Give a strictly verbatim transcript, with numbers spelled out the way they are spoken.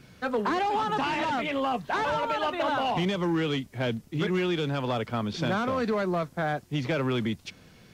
Never I don't want to be, be loved. I don't want to be loved no more. He never really had, he really doesn't have a lot of common sense. Not only do I love Pat, he's got to really be